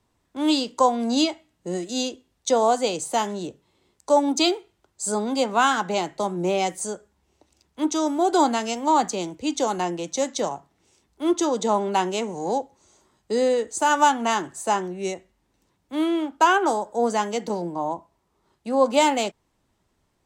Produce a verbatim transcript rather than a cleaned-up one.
我以公义而以教材生意，恭敬是我的瓦片到面子。我就摸到那个眼睛，比较那个脚脚，我就从那个湖，而三万人相约。嗯，打落我上个肚餓，又看来